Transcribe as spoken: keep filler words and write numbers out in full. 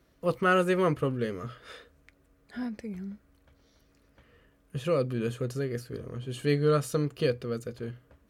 ott már azért van probléma. Hát igen. És rohadt büdös volt az egész villamos, és végül azt hiszem kijött a vezető.